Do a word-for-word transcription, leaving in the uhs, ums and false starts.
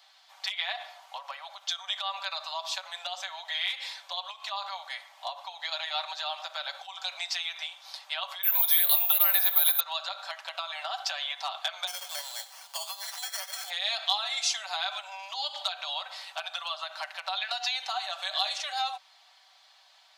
ठीक है। और भाई वो कुछ जरूरी काम कर रहा था तो आप शर्मिंदा से होगे तो आप लोग क्या कहोगे? आप कहोगे अरे यार मुझे आने से पहले कॉल करनी चाहिए थी, या फिर मुझे अंदर आने से पहले दरवाजा खटखटा लेना चाहिए था। एम्बैरेसमेंट में तो आप लोग इसलिए कहते हैं I should have not the door, यानी दरवाजा खटखटा लेना चाहिए था, या फिर आई शुड हैव